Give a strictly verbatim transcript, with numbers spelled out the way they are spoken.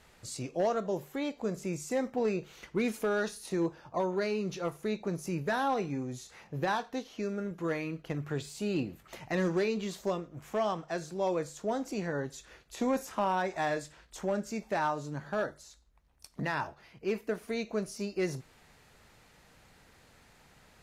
See, audible frequency simply refers to a range of frequency values that the human brain can perceive, and it ranges from, from as low as twenty hertz to as high as twenty thousand hertz. Now, if the frequency is